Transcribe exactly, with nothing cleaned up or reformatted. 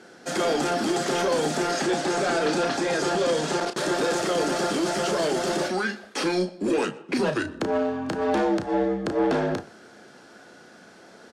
Go, lose control, slip inside of the dance floor. Let's go, lose control. Three, two, one, drop it.